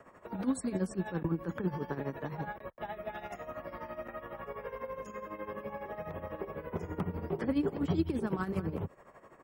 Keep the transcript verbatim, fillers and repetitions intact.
दूसरी नस्ल पर मुंतकिल होता रहता है। तहरीक खुशी के जमाने में